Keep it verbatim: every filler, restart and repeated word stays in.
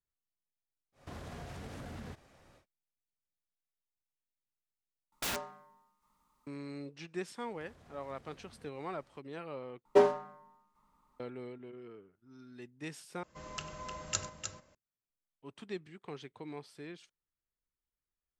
Hum, du dessin, ouais. Alors la peinture, c'était vraiment la première. euh, euh, le, le- les dessins, au tout début, quand j'ai commencé, je